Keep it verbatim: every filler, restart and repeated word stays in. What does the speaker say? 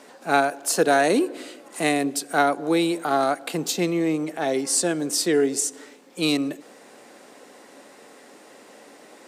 uh, today, and uh, we are continuing a sermon series in